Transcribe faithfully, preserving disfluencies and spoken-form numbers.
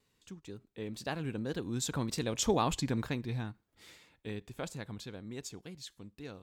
studiet. Øh, til dig, der lytter med derude, så kommer vi til at lave to afsnit omkring det her. Øh, det første her kommer til at være mere teoretisk funderet,